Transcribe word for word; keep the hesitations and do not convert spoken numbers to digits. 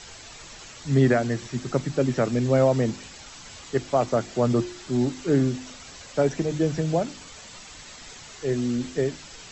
Mira, necesito capitalizarme nuevamente. ¿Qué pasa? Cuando tú, eh, ¿sabes quién es Jensen Huang? El, el-